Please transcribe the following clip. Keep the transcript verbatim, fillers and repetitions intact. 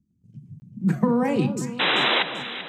Great!